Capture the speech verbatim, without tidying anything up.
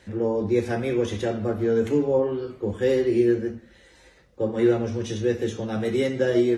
Los diez amigos echar un partido de fútbol, coger, ir, como íbamos muchas veces con la merienda, ir